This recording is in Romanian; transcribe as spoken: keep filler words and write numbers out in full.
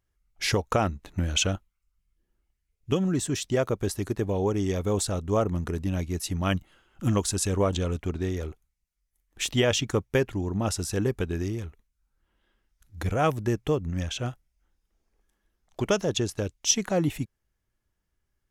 Șocant, nu-i așa? Domnul Iisus știa că peste câteva ore ei aveau să adoarmă în grădina Ghețimani în loc să se roage alături de el. Știa și că Petru urma să se lepede de el. Grav de tot, nu-i așa? Cu toate acestea, ce calific